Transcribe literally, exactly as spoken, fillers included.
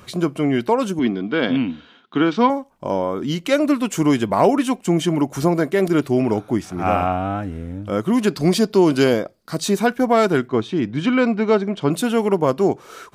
백신 접종률이 떨어지고 있는데 음. 그래서 어, 이 갱들도 주로 이제 마오리족 중심으로 구성된 갱들의 도움을 얻고 있습니다. 아, 예. 어, 그리고 이제 동시에 또 이제 같이 살펴봐야 될 것이 뉴질랜드가 지금 전체적으로 봐도